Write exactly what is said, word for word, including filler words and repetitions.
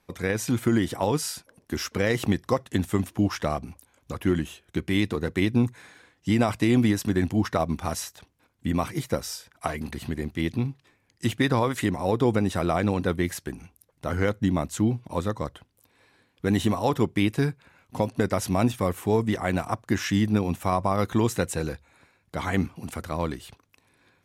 Das Rätsel fülle ich aus, Gespräch mit Gott in fünf Buchstaben. Natürlich Gebet oder Beten, je nachdem, wie es mit den Buchstaben passt. Wie mache ich das eigentlich mit dem Beten? Ich bete häufig im Auto, wenn ich alleine unterwegs bin. Da hört niemand zu, außer Gott. Wenn ich im Auto bete, kommt mir das manchmal vor wie eine abgeschiedene und fahrbare Klosterzelle, geheim und vertraulich.